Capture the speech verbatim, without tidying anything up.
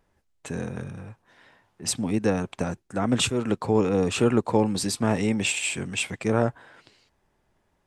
آه، اسمه ايه ده، بتاعت اللي عامل شيرلوك هول... آه، شيرلوك هولمز، اسمها ايه؟ مش مش فاكرها.